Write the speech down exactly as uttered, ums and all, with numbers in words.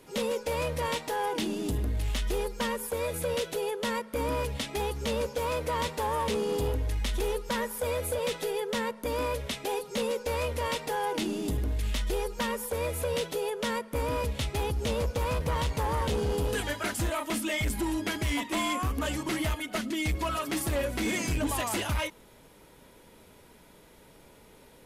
Me think I body, keep my sensei, keep my thing. Make me think I body, keep my sensei, keep my thing. Make me think I body, keep my sensei, keep my thing. Make me think I body. Tebe praxer a fost leis du bemiti, na iubri am intact mi colas mi sevi, sexy ai.